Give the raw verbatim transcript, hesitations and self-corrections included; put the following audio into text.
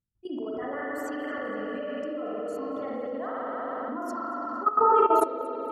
ती घोटालाको शिकार हुने व्यक्तिहरूको सङ्ख्या देखेर म छक्क परेको छु।